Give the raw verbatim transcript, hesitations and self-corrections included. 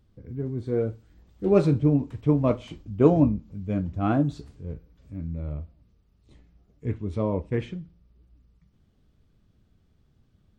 There was a, there wasn't too too much doing them times, uh, and uh, it was all fishing.